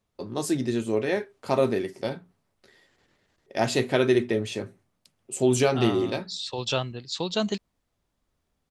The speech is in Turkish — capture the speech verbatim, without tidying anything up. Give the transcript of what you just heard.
Nasıl gideceğiz oraya? Kara delikle. Ya şey kara delik demişim. Solucan Aa, deliğiyle. solucan delik. Solucan delik